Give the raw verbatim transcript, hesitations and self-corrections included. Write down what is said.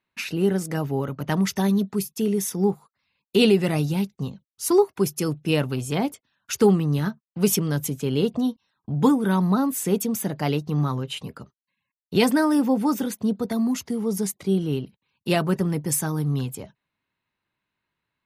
Шли разговоры, потому что они пустили слух. Или, вероятнее, слух пустил первый зять, что у меня, восемнадцатилетний, был роман с этим сорокалетним молочником. Я знала его возраст не потому, что его застрелили, и об этом написала медиа.